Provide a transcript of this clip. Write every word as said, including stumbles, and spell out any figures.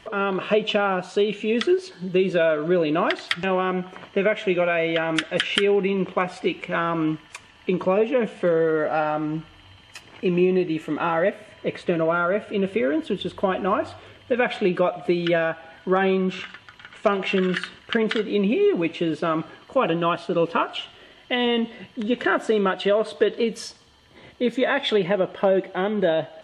Um, H R C fuses. These are really nice. Now um, they've actually got a, um, a shield-in plastic um, enclosure for um, immunity from R F, external R F interference, which is quite nice. They've actually got the uh, range functions printed in here, which is um, quite a nice little touch. And you can't see much else, but it's if you actually have a poke under